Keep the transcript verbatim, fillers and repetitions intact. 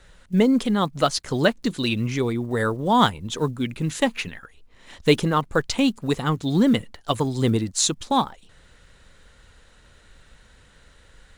Men cannot thus collectively enjoy rare wines or good confectionery. They cannot partake without limit of a limited supply.